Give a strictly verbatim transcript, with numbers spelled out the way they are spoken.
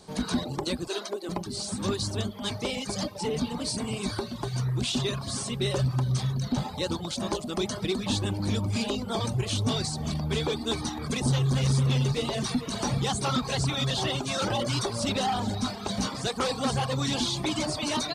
Некоторым людям свойственно петь отдельным из них в ущерб себе. Я думал, что нужно быть привычным к любви, но пришлось привыкнуть к прицельной стрельбе. Я стану красивой мишенью ради тебя. Закрой глаза, ты будешь видеть меня.